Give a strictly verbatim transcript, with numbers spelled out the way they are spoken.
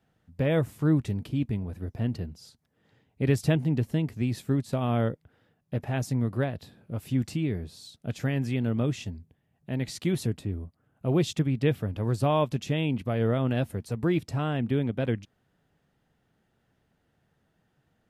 bear fruit in keeping with repentance. It is tempting to think these fruits are a passing regret, a few tears, a transient emotion, an excuse or two, a wish to be different, a resolve to change by your own efforts, a brief time doing a better job.